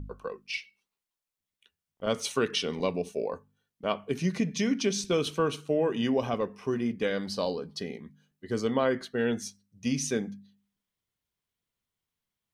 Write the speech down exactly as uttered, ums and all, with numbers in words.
approach. That's friction, level four. Now, if you could do just those first four, you will have a pretty damn solid team. Because in my experience, decent